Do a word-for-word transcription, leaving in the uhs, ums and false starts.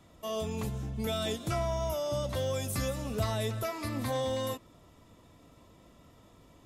Ngài lo bồi dưỡng lại tâm hồn.